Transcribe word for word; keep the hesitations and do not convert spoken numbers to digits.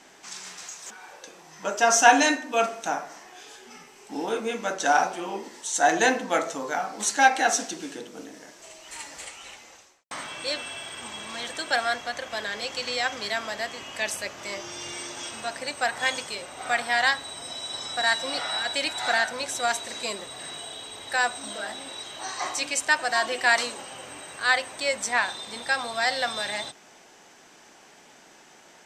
बच्चा silent birth था। कोई भी बच्चा जो साइलेंट बर्थ होगा उसका क्या सर्टिफिकेट बनेगा? ये मृत्यु प्रमाण पत्र बनाने के लिए आप मेरा मदद कर सकते हैं। बखरी प्रखंड के पढ़ियारा प्राथमिक अतिरिक्त प्राथमिक स्वास्थ्य केंद्र का चिकित्सा पदाधिकारी आर के झा, जिनका मोबाइल नंबर है